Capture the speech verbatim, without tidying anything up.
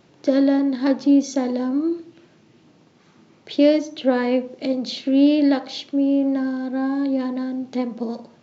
Jalan Haji Salam, Peirce Drive and Shree Lakshminarayanan Temple.